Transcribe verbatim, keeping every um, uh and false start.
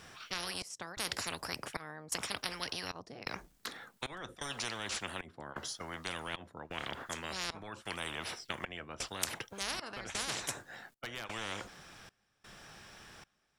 how you started Cottle Creek Farms and kind of and what you all do. Well, we're a third generation honey farm, so we've been around for a while. I'm a wow. Mooresville native. There's not many of us left. No, there's but, not. But yeah, we're a